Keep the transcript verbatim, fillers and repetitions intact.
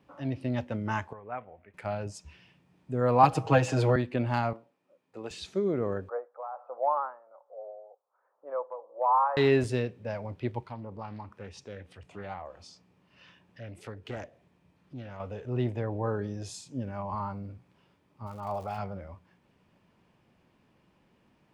anything at the macro level, because there are lots of places where you can have delicious food or a great glass of wine, or, you know, but why is it that when people come to Blind Monk, they stay for three hours and forget, you know, they leave their worries, you know, on, on Olive Avenue?